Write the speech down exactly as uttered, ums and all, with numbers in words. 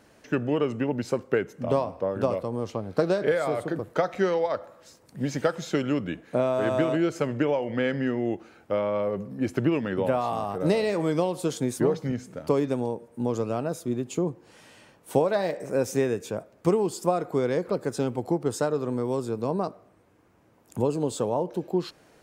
Buraz bilo bi sad pet tamo. Da, tak, da, da, to me još lanje. Tako da je, e, a super. Kak je ovak? Mislim, kako su ljudi? Uh, Vidio sam bila u Memiju. Uh, jeste bili u McDonald'su? Da, ne, ne, u McDonald'su još nismo. Još niste. To idemo možda danas, vidit ću. Fora je sljedeća. Prvu stvar koju je rekla, kad sam je pokupio s aerodroma i vozio doma, vozimo se u autu kuš.